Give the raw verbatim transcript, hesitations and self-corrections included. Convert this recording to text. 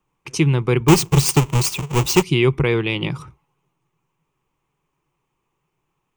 активной борьбы с преступностью во всех ее проявлениях.